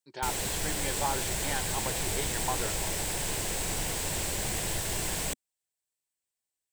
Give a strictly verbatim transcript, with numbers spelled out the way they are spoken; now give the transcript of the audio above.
on top and screaming as loud as you can how much you hate your mother-in-law.